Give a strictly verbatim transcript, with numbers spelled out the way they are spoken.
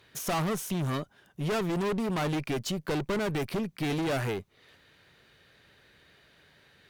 साहस सिंह या विनोदी मालिकेची कल्पना देखील केली आहे.